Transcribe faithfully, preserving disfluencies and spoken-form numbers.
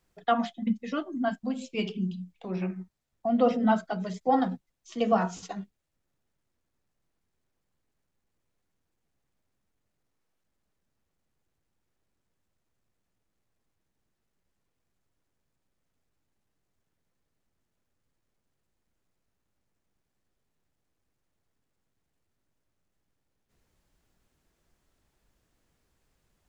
потому что медвежонок у нас будет светленький тоже. Он должен у нас как бы с фоном сливаться.